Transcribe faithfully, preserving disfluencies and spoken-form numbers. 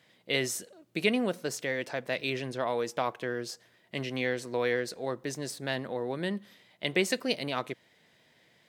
is beginning with the stereotype that Asians are always doctors, engineers, lawyers, or businessmen or women, and basically any occupation.